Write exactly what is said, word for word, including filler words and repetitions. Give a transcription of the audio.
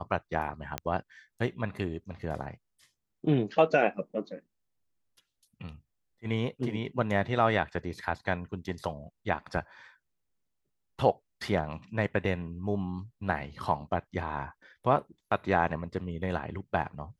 ปรัชญาไหมครับว่าเฮ้ยมันคือมันคืออะไรอืมเข้าใจครับเข้าใจอืมทีนี้ทีนี้วันนี้ที่เราอยากจะดิสคัสกันคุณจินส่งอยากจะถกเถียงในประเด็นมุมไหนของปรัชญาเพราะปรัชญาเนี่ยมันจะมีในหลายรูปแบบเนาะ